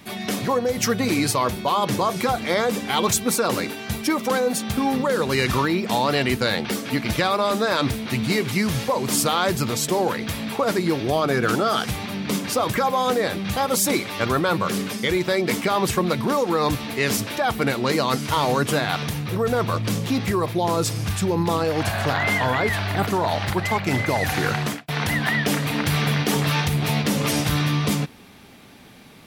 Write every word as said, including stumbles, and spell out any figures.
Your maitre d's are Bob Bubka and Alex Maselli, two friends who rarely agree on anything. You can count on them to give you both sides of the story, whether you want it or not. So come on in, have a seat, and remember, anything that comes from the grill room is definitely on our tab. And remember, keep your applause to a mild clap, all right? After all, we're talking golf here.